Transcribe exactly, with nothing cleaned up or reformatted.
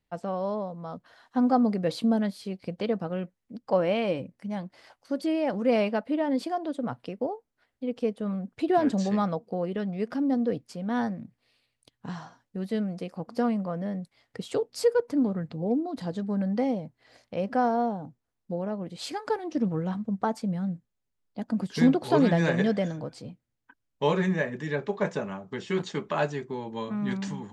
가서 막 한 과목에 몇십만 원씩 이렇게 때려 박을 거에 그냥 굳이 우리 애가 필요한 시간도 좀 아끼고 이렇게 좀 필요한 그렇지. 정보만 얻고 이런 유익한 면도 있지만 아, 요즘 이제 걱정인 거는 그 쇼츠 같은 거를 너무 자주 보는데 애가 뭐라 그러지? 시간 가는 줄을 몰라 한번 빠지면 약간 그 그 중독성이 난 어른이나 애- 염려되는 거지. 어른이나 애들이랑 똑같잖아. 그 쇼츠 빠지고 뭐 음. 유튜브